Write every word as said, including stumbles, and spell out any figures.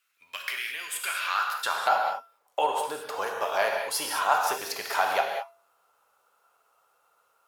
بکری نے اس کا ہاتھ چاٹا اور اس نے دھوئے بغیر اسی ہاتھ سے بسکٹ کھا لیا۔